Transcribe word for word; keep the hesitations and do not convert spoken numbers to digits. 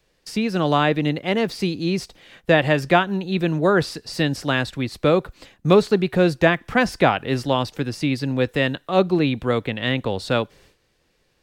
Season alive in an N F C East that has gotten even worse since last we spoke, mostly because Dak Prescott is lost for the season with an ugly broken ankle. So